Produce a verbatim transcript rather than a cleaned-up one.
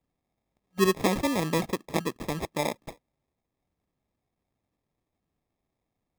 The retention membership credit transport.